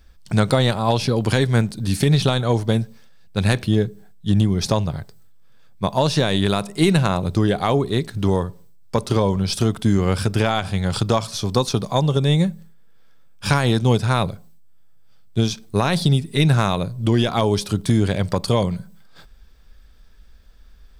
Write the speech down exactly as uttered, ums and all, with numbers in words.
En dan kan je, als je op een gegeven moment die finishlijn over bent, dan heb je je nieuwe standaard. Maar als jij je laat inhalen door je oude ik, door patronen, structuren, gedragingen, gedachten of dat soort andere dingen, ga je het nooit halen. Dus laat je niet inhalen door je oude structuren en patronen.